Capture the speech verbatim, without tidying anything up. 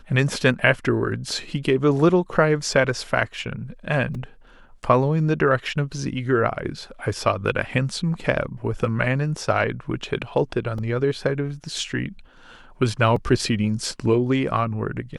An instant afterwards, he gave a little cry of satisfaction, and, following the direction of his eager eyes, I saw that a hansom cab with a man inside, which had halted on the other side of the street, was now proceeding slowly onward again.